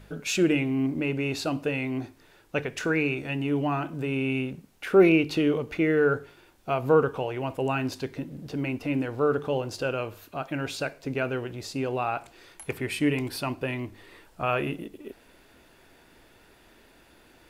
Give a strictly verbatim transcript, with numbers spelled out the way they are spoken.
Shooting maybe something like a tree, and you want the tree to appear uh, vertical. You want the lines to, to maintain their vertical instead of uh, intersect together, what you see a lot if you're shooting something. Uh,